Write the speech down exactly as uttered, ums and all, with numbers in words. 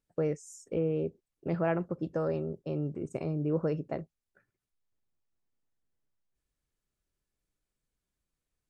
pues eh, mejorar un poquito en, en, en dibujo digital.